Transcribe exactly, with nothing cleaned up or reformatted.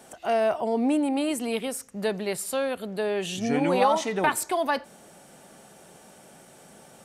euh, on minimise les risques de blessures de genoux, genoux et autres parce qu'on va être